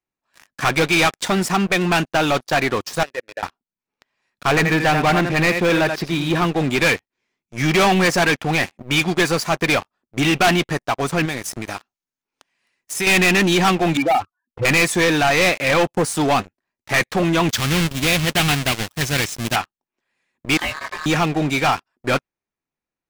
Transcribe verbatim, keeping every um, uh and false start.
가격이 약 천삼백만 달러짜리로 추산됩니다. 갈랜드 장관은 베네수엘라 측이 이 항공기를 유령 회사를 통해 미국에서 사들여 밀반입했다고 설명했습니다. 씨엔엔은 이 항공기가 베네수엘라의 에어포스 원 대통령 전용기에 해당한다고 해설했습니다. 미 이 항공기가 몇